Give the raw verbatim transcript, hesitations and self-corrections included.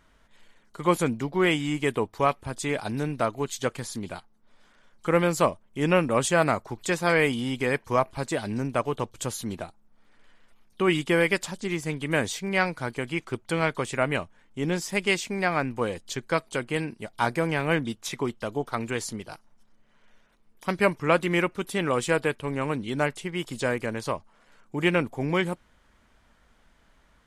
그것은 누구의 이익에도 부합하지 않는다고 지적했습니다. 그러면서 이는 러시아나 국제사회의 이익에 부합하지 않는다고 덧붙였습니다. 또 이 계획에 차질이 생기면 식량 가격이 급등할 것이라며 이는 세계 식량 안보에 즉각적인 악영향을 미치고 있다고 강조했습니다. 한편 블라디미르 푸틴 러시아 대통령은 이날 티비 기자회견에서 우리는 곡물 협